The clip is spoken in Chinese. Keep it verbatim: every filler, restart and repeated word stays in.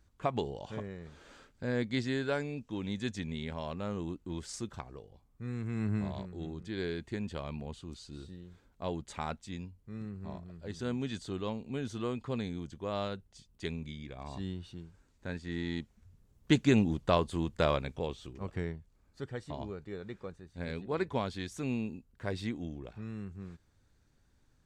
较无啊。诶，其实咱去年这一年哈，咱有有斯卡罗，嗯嗯嗯，啊，有这个天桥的魔术师，啊，有茶金，嗯啊，所以每一次拢每一次拢可能有一寡争议啦，哈，是是，但是毕竟有投资台湾的故事 ，OK， 所以开始有了对了，你观察是，诶，我咧看是算开始有啦，嗯嗯。